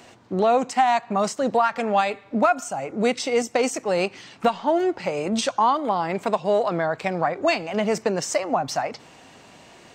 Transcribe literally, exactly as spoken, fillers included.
low-tech, mostly black and white website, which is basically the homepage online for the whole American right wing. And it has been the same website